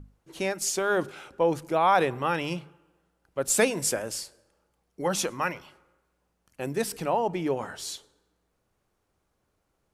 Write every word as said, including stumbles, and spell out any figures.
You can't serve both God and money. But Satan says, worship money, and this can all be yours.